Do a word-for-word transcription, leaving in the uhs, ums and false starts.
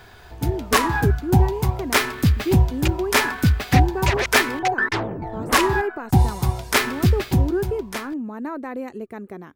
ᱢᱟᱱᱟᱣ ᱫᱟᱲᱮᱭᱟᱜ ᱞᱮᱠᱟᱱ ᱠᱟᱱᱟ।